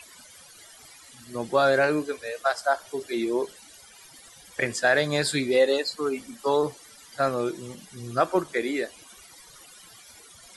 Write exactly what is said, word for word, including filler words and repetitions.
No puede haber algo que me dé más asco que yo pensar en eso y ver eso y, y todo. O sea, no- una porquería.